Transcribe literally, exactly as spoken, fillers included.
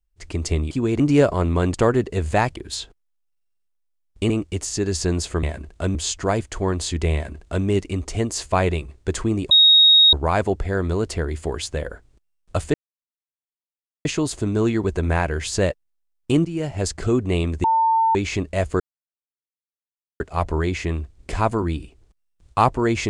To continue, India on Monday started evacuations in its citizens from a strife-torn Sudan amid intense fighting between the rival paramilitary force there. Officials familiar with the matter said India has codenamed the evacuation effort Operation Kaveri. Operation